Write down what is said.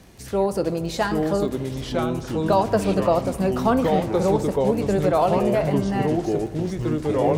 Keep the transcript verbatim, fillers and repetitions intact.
Das Floß oder meine Schenkel. Floß oder meine Schenkel. Geht das oder geht das nicht? Kann ich einen grossen Pulli darüber anlegen?